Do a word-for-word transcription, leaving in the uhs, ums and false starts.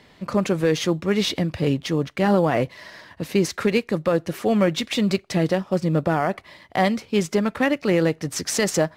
Controversial British M P George Galloway, a fierce critic of both the former Egyptian dictator Hosni Mubarak and his democratically elected successor